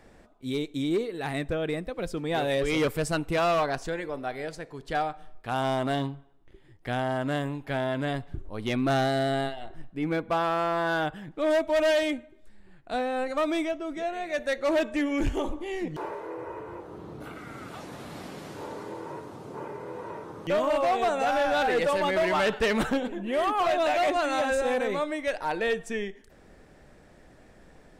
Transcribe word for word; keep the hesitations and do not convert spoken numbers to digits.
Y, y la gente de Oriente presumía yo de fui, eso. Yo fui a Santiago de vacaciones y cuando aquello se escuchaba Canán, Canán, Canán, oye ma, dime pa, coge por ahí. Eh, mami, ¿qué tú quieres? Que te coge el tiburón. Yo, toma, toma, dale, dale. Ese toma, es mi toma. primer tema. Yo, toma, toma, dale, dale, mami, que... Alexi.